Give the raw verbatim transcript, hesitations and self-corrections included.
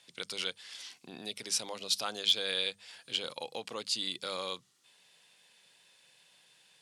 pretože niekedy sa možno stane, že, že oproti uh,